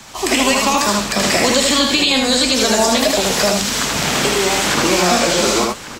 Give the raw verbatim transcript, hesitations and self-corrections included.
Can we wake up? Okay. With the Filipino music in the morning?